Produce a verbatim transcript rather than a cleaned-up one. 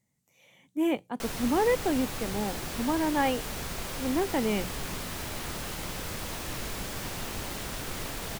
で、あと止まると言っても止まらない。もうなんかね